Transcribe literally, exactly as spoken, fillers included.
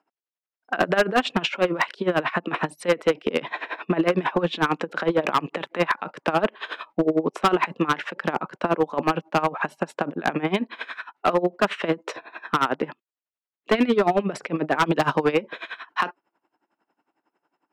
دردشنا شوي وحكينا لحد ما حسيت هيك ملامح وجهنا عم تتغير وعم ترتاح أكتر، وتصالحت مع الفكرة أكتر وغمرتها وحسستها بالأمان وكفت عادي. تاني يوم بس كان بدي أعمل قهوة حط